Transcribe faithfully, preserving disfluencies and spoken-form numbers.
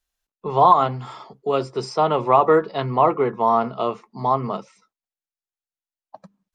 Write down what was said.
Vaughan was the son of Robert and Margaret Vaughan of Monmouth.